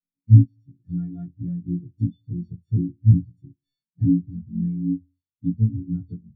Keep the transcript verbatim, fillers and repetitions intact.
entity, and I like the idea that digital is a free entity, and you can have a name, you don't even have to